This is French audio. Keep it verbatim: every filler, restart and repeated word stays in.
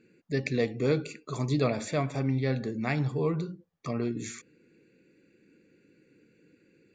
Detlev Buck grandit dans la ferme familiale de Ninehold dans le J.